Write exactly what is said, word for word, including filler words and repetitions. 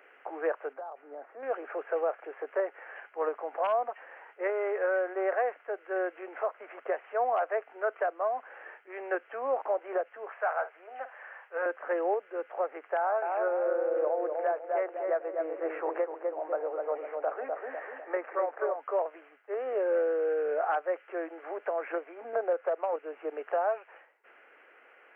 couverte d'arbres bien sûr, il faut savoir ce que c'était pour le comprendre, et euh, les restes de, d'une fortification avec notamment une tour qu'on dit la tour sarrasine, euh, très haute de trois étages, euh, en haut de laquelle il y avait des échauguettes qui ont malheureusement disparu, mais que l'on peut encore visiter euh, avec une voûte angevine, notamment au deuxième étage.